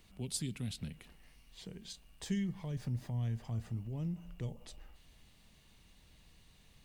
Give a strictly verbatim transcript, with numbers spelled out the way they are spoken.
What's the address, Nick? So it's two hyphen five hyphen one dot